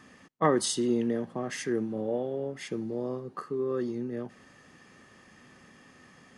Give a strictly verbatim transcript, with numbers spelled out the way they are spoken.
二歧银莲花是毛什么科银莲花